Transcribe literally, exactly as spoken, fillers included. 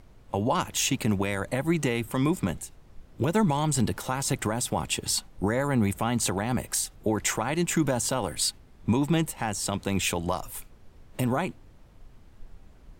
a watch she can wear every day for movement. Whether mom's into classic dress watches, rare and refined ceramics, or tried and true bestsellers, Movement has something she'll love. And right